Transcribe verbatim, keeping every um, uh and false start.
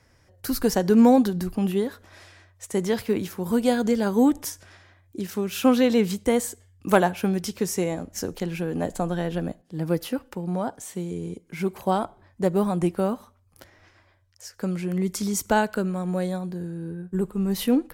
tout ce que ça demande de conduire. C'est-à-dire qu'il faut regarder la route, il faut changer les vitesses. Voilà, je me dis que c'est ce auquel je n'atteindrai jamais. La voiture, pour moi, c'est, je crois, d'abord un décor. Comme je ne l'utilise pas comme un moyen de locomotion,